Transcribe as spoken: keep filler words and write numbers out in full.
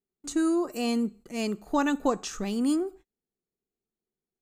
to in, in quote unquote training,